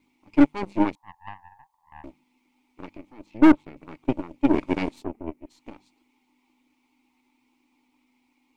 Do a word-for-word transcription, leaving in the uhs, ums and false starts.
I can fancy myself and I can fancy also that I could not do it without something of disgust.